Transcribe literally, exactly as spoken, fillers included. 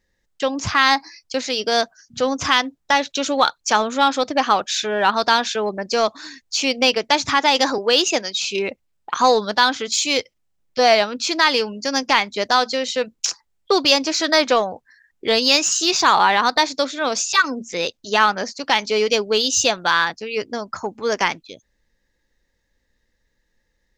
中餐，就是一个中餐，但是就是网小红书上说特别好吃，然后当时我们就去那个，但是它在一个很危险的区，然后我们当时去，对，然后去那里我们就能感觉到就是路边就是那种人烟稀少啊，然后但是都是那种巷子一样的，就感觉有点危险吧，就是有那种恐怖的感觉。